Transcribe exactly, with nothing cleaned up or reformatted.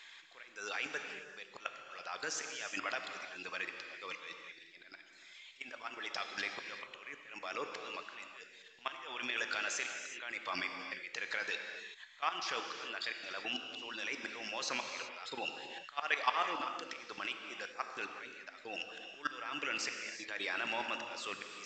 குறைந்தது ஐம்பத்தி ஏழு பேர் கொல்லப்பட்டுள்ளதாக சிரியாவின் வடபகுதியிலிருந்து வருகின்ற தகவல்கள் தெரிவிக்கின்றன. இந்த வான்வழி தாக்குதலில் கொல்லப்பட்டோரில் பெரும்பாலோர் பொதுமக்கள் என்று மனித உரிமைகளுக்கான சிறிய கண்காணிப்பு அமைப்பு தெரிவித்திருக்கிறது. கான் ஷவுக் நகரில் நிலவும் சூழ்நிலை மிகவும் மோசமாக இருப்பதாகவும் காலை ஆறு நாற்பத்தி ஐந்து மணிக்கு இந்த தாக்குதல் தொடங்கியதாகவும் உள்ளூர் ஆம்புலன்ஸ் சேவை அதிகாரியான முகமது அசோல்